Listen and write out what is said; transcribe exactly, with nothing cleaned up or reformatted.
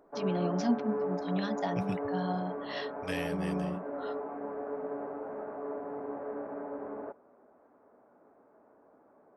짐이나 영상 편집은 전혀 하지 않으니까. 네네네. 어.